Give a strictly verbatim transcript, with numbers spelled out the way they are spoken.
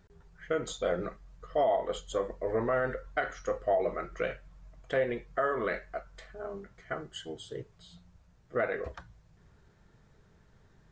Since then, Carlists have remained extra-parliamentary, obtaining only a town council seat. Very good.